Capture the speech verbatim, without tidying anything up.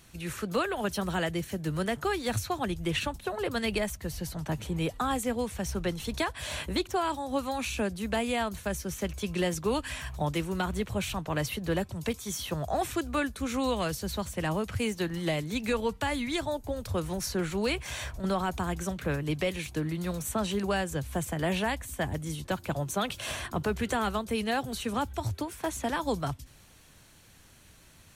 Du football, on retiendra la défaite de Monaco hier soir en Ligue des Champions. Les Monégasques se sont inclinés un à zéro face au Benfica. Victoire en revanche du Bayern face au Celtic Glasgow. Rendez-vous mardi prochain pour la suite de la compétition. En football toujours, ce soir c'est la reprise de la Ligue Europa. Huit rencontres vont se jouer. On aura par exemple les Belges de l'Union Saint-Gilloise face à l'Ajax à dix-huit heures quarante-cinq. Un peu plus tard à vingt et une heures, on suivra Porto face à la Roma.